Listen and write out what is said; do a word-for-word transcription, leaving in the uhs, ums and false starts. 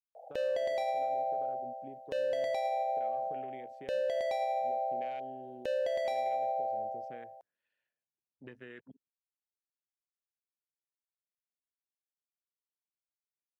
solamente para cumplir con un trabajo en la universidad y al final salen grandes cosas. Entonces, desde